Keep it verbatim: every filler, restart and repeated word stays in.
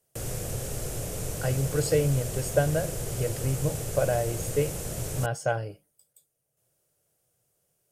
Hay un procedimiento estándar y el ritmo para este masaje.